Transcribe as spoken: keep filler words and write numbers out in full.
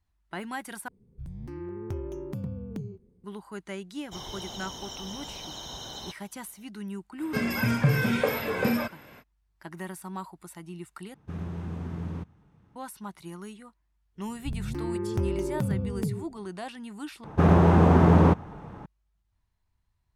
Поймать росомаху в глухой тайге выходит на охоту ночью, и хотя с виду неуклюже, когда росомаху посадили в клетку, осмотрела ее, но, увидев, что уйти нельзя, забилась в угол и даже не вышла.